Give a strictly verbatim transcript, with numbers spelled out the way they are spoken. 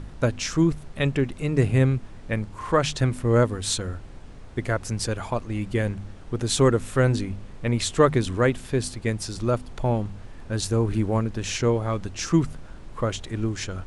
"That truth entered into him and crushed him forever, sir," the captain said hotly again, with a sort of frenzy, and he struck his right fist against his left palm as though he wanted to show how the truth crushed Ilusha.